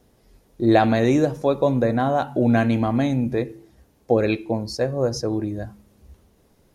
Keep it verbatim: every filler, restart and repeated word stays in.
La medida fue condenada unánimemente por el Consejo de Seguridad.